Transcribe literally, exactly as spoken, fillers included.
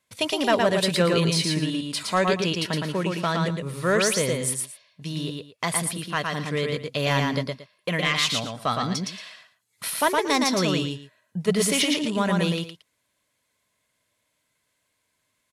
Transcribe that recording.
Thinking about whether to go into the Target Date twenty forty Fund versus the S and P five hundred and International Fund, fundamentally, the decision that you want to make